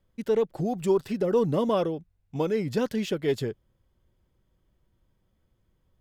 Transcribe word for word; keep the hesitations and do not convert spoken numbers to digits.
તરફ ખૂબ જોરથી દડો ન મારો. મને ઈજા થઈ શકે છે.